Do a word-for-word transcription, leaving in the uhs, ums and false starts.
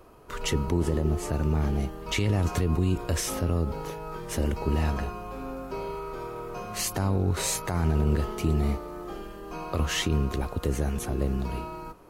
ce buzele mă sărmane, ce ele ar trebui ăstrod să-l culeagă. Stau stană lângă tine, roșind la cutezanța lemnului.